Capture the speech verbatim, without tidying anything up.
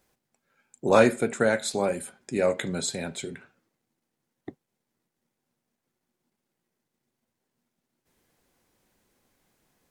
"Life attracts life," the alchemist answered.